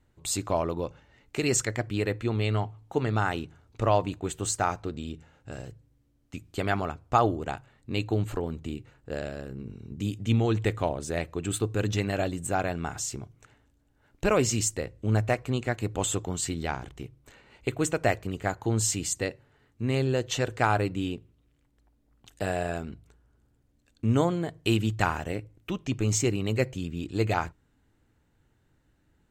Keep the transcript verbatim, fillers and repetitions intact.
psicologo che riesca a capire più o meno come mai provi questo stato di, eh, di chiamiamola paura nei confronti eh, di, di molte cose, ecco, giusto per generalizzare al massimo. Però esiste una tecnica che posso consigliarti e questa tecnica consiste nel cercare di eh, non evitare tutti i pensieri negativi legati